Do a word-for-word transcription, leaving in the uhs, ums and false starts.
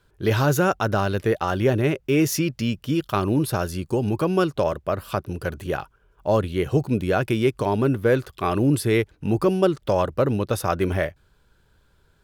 لہٰذا عدالت عالیہ نے اے سی ٹی کی قانون سازی کو مکمل طور پر ختم کر دیا اور یہ حکم دیا کہ یہ کامن ویلتھ قانون سے مکمل طور پر متصادم ہے۔